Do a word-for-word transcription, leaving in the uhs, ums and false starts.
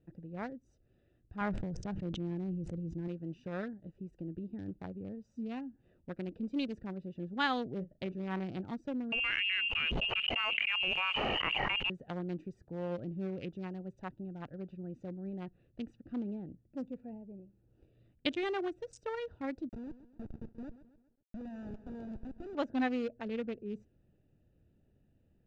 back of the yards. Powerful stuff, Adriana. He said he's not even sure if he's going to be here in five years. Yeah. We're going to continue this conversation as well with Adriana and also Maria, elementary school, and who Adriana was talking about originally. So, Marina, thanks for coming in. Thank you for having me. Adriana, was this story hard to do? I think it was going to be a little bit easy.